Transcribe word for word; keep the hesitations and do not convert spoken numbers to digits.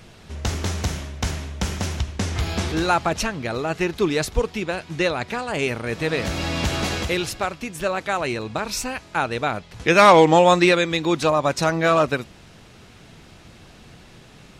La Pachanga, la tertúlia esportiva de la Cala R T V. Els partits de la Cala i el Barça a debat. Què tal? Molt bon dia, benvinguts a la Pachanga, la tertúlia...